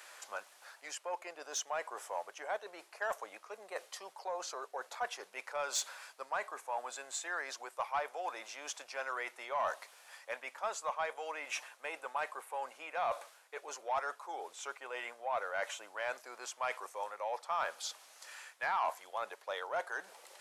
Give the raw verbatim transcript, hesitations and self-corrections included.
You spoke into this microphone, but you had to be careful. You couldn't get too close or, or touch it because the microphone was in series with the high voltage used to generate the arc. And because the high voltage made the microphone heat up, it was water cooled. Circulating water actually ran through this microphone at all times. Now, if you wanted to play a record,